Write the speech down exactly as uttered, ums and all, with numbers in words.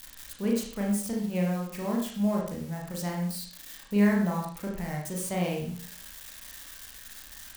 Which Princeton hero George Morton represents, we are not prepared to say.